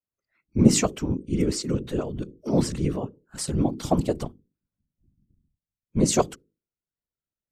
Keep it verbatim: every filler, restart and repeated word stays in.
Mais surtout, il est aussi l'auteur de onze livres à seulement trente-quatre ans. Mais surtout,